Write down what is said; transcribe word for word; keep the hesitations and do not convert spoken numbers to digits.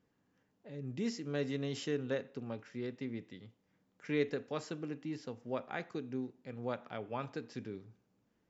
and this imagination led to my creativity created possibilities of what I could do and what I wanted to do